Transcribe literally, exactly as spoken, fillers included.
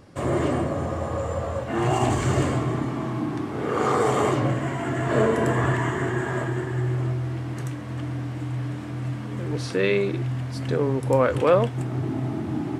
Let me see, it's doing quite well.